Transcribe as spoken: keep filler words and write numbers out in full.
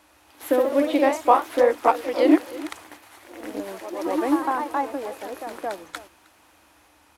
So what did you guys brought for brought for dinner?